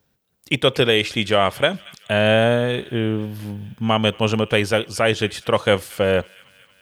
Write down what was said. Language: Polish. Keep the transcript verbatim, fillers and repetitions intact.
I to tyle, jeśli idzie o Afrę. E, mamy, możemy tutaj zajrzeć trochę w